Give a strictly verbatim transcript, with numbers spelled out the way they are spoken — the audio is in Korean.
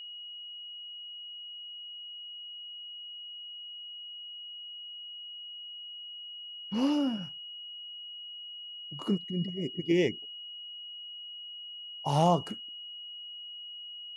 근- 근데 그게 아, 그,